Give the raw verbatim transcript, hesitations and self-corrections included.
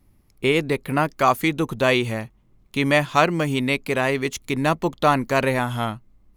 ਇਹ ਦੇਖਣਾ ਕਾਫ਼ੀ ਦੁਖਦਾਈ ਹੈ ਕਿ ਮੈਂ ਹਰ ਮਹੀਨੇ ਕਿਰਾਏ ਵਿੱਚ ਕਿੰਨਾ ਭੁਗਤਾਨ ਕਰ ਰਿਹਾ ਹਾਂ।